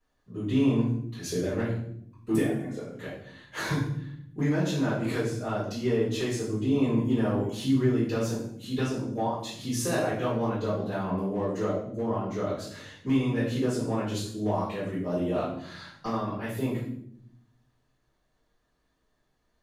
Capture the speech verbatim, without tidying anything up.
Boudin, did I say that right? Yeah, I think so. Okay. We mentioned that because uh, D A Chesa Boudin, you know, he really doesn't, he doesn't want to, he said, I don't want to double down on the war of drug, war on drugs, meaning that he doesn't want to just lock everybody up. Um, I think